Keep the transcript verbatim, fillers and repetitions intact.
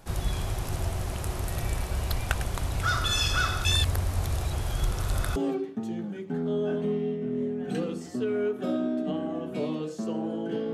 To become the servant of a song.